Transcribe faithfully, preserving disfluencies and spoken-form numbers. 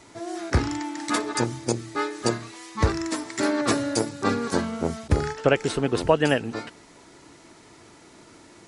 Rekli su mi, gospodine,